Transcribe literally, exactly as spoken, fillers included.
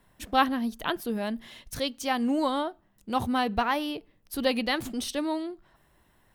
Sprachnachricht anzuhören, trägt ja nur nochmal bei zu der gedämpften Stimmung